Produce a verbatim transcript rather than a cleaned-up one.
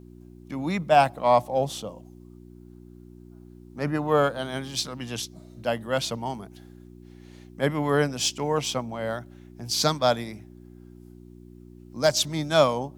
do we back off also? Maybe we're, and just let me just digress a moment. Maybe we're in the store somewhere and somebody lets me know